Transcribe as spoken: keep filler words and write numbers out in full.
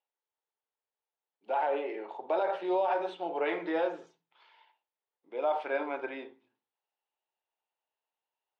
ده حقيقي. خد بالك في واحد اسمه ابراهيم دياز بيلعب في ريال مدريد.